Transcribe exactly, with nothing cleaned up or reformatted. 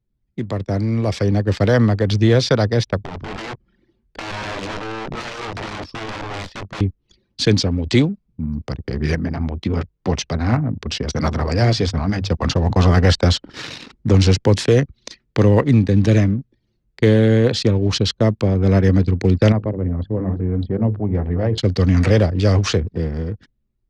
I, per tant, la feina que farem aquests dies serà aquesta, sense motiu, perquè, evidentment, amb motiu pots parar, potser has d'anar a treballar, si has d'anar al metge, qualsevol cosa d'aquestes, doncs es pot fer, però intentarem que si algú s'escapa de l'àrea metropolitana per venir a la segona residència no pugui arribar i se'l torni enrere. Ja ho sé, eh,